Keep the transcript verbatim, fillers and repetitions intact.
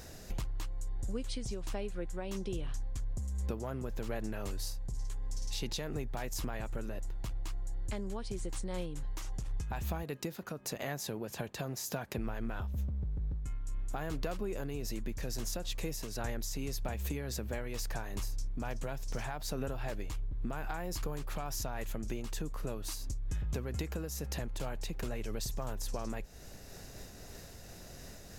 Which is your favorite reindeer? The one with the red nose. She gently bites my upper lip. And what is its name? I find it difficult to answer with her tongue stuck in my mouth. I am doubly uneasy because in such cases I am seized by fears of various kinds, my breath perhaps a little heavy, my eyes going cross-eyed from being too close, the ridiculous attempt to articulate a response while my